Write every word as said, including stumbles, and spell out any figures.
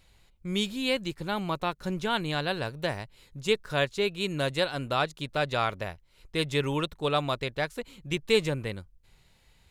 मिगी एह् दिक्खना मता खंझाने आह्‌ला लगदा ऐ जे खर्चे गी नजरअंदाज कीता जा 'रदा ऐ ते जरूरत कोला मते टैक्स दित्ते जंदे न।